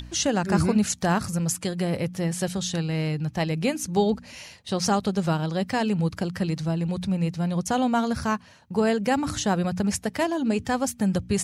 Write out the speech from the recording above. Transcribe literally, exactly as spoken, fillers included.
שלה, כך הוא נפתח, זה מזכיר את ספר של נטליה גינסבורג, שעושה אותו דבר על רקע אלימות כלכלית ואלימות מינית, ואני רוצה לומר לך, גואל, גם עכשיו, אם אתה מסתכל על מיטב הסטנדאפיסט,